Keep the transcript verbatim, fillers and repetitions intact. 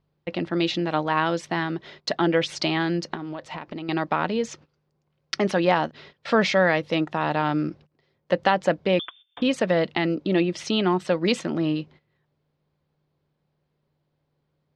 information that allows them to understand um, what's happening in our bodies. And so, yeah, for sure, I think that um, that that's a big piece of it. And, you know, you've seen also recently